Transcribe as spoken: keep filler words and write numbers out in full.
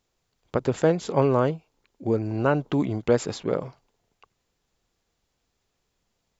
but the fans online were none too impressed as well